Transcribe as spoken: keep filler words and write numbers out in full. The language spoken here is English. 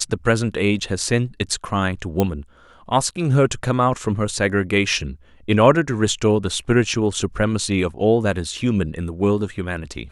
The present age has sent its cry to woman, asking her to come out from her segregation in order to restore the spiritual supremacy of all that is human in the world of humanity.